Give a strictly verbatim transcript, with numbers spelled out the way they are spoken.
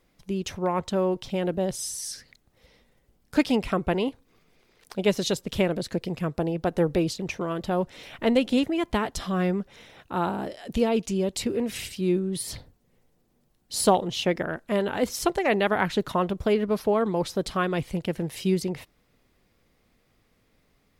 the Toronto Cannabis Cooking Company. I guess it's just the Cannabis Cooking Company, but they're based in Toronto. And they gave me at that time uh, the idea to infuse salt and sugar. And it's something I never actually contemplated before. Most of the time I think of infusing